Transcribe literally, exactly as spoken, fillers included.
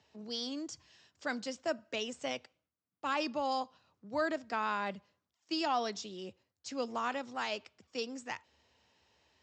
weaned from just the basic Bible, Word of God, theology, to a lot of like things that